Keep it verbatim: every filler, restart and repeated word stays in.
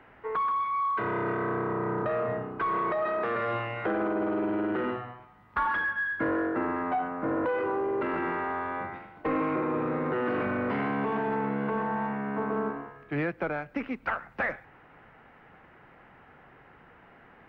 Tiki-taka.